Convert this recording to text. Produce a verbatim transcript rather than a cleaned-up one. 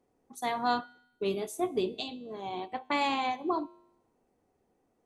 sao hơn, vì nó xếp điểm em là cấp ba đúng không?